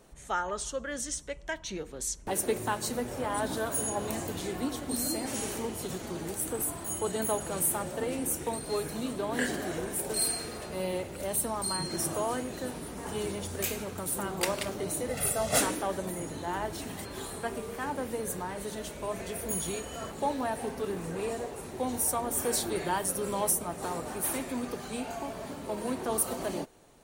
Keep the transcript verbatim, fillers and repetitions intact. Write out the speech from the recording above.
fala sobre as expectativas. A expectativa é que haja um aumento de vinte por cento do fluxo de turistas, podendo alcançar três vírgula oito milhões de turistas. É, essa é uma marca histórica que a gente pretende alcançar agora na terceira edição do Natal da Mineridade, para que cada vez mais a gente possa difundir como é a cultura mineira, como são as festividades do nosso Natal aqui, sempre muito rico, com muita hospitalidade.